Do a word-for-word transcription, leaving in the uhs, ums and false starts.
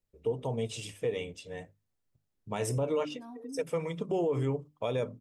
totalmente diferente, né? Mas em Bariloche a experiência Não. foi muito boa, viu? Olha,